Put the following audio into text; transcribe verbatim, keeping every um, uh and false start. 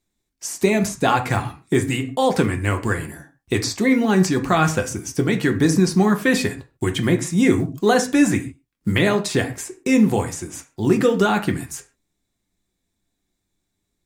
Stamps dot com is the ultimate no-brainer. It streamlines your processes to make your business more efficient, which makes you less busy. Mail checks, invoices, legal documents.